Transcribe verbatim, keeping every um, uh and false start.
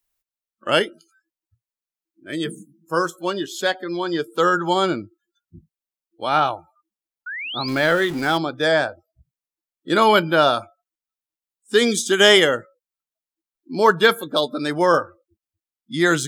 Right? Then your first one, your second one, your third one, and wow, I'm married, and now I'm a dad. You know, and uh, things today are more difficult than they were years